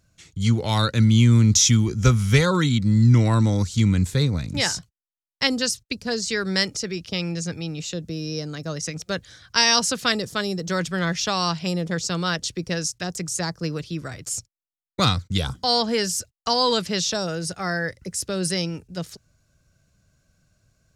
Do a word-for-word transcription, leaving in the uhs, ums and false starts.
you are immune to the very normal human failings. Yeah. And just because you're meant to be king doesn't mean you should be and like all these things. But I also find it funny that George Bernard Shaw hated her so much because that's exactly what he writes. Well, yeah. All his, all of his shows are exposing the